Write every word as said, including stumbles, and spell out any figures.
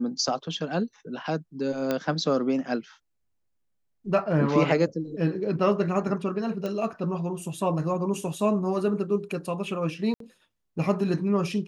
من تسعتاشر ألف لحد خمسة وأربعين ألف. لا وفي هو حاجات ال... ال- انت قصدك لحد خمسة وأربعين ألف ده اللي اكتر من واحده ونص حصان، لكن واحده ونص حصان هو زي ما انت بتقول كانت تسعتاشر و20 لحد ال اتنين وعشرين